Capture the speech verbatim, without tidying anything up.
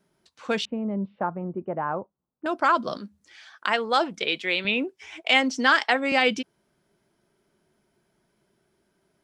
Pushing and shoving to get out. No problem. I love daydreaming, and not every idea